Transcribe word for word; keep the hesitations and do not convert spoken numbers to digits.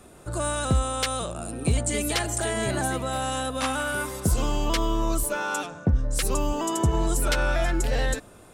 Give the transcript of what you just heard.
Susa, Susa.